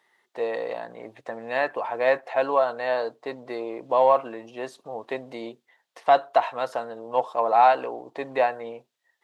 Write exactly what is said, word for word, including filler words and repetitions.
يعني فيتامينات وحاجات حلوة ان هي تدي باور للجسم وتدي تفتح مثلا المخ او العقل وتدي يعني